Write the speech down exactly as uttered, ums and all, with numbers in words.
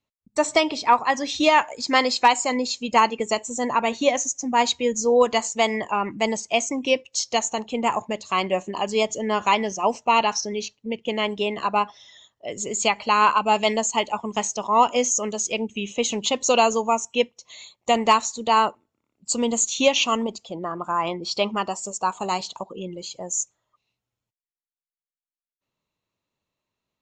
Das denke ich auch. Also hier, ich meine, ich weiß ja nicht, wie da die Gesetze sind, aber hier ist es zum Beispiel so, dass wenn, ähm, wenn es Essen gibt, dass dann Kinder auch mit rein dürfen. Also jetzt in eine reine Saufbar darfst du nicht mit Kindern gehen, aber es ist ja klar, aber wenn das halt auch ein Restaurant ist und es irgendwie Fish und Chips oder sowas gibt, dann darfst du da zumindest hier schon mit Kindern rein. Ich denke mal, dass das da vielleicht auch ähnlich ist.